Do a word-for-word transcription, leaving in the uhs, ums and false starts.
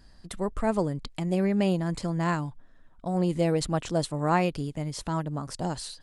were prevalent, and they remain until now, only there is much less variety than is found amongst us.